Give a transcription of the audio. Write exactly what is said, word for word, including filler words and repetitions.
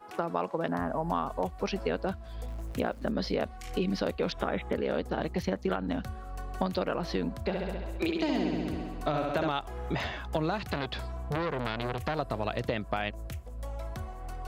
Valko-Venäjän omaa oppositiota ja tämmöisiä ihmisoikeustaistelijoita, eli siellä tilanne on todella synkkä. Miten äh, tämä on lähtenyt vyörymään juuri tällä tavalla eteenpäin?